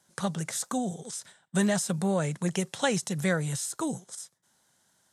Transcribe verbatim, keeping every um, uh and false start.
public schools, Vanessa Boyd would get placed at various schools.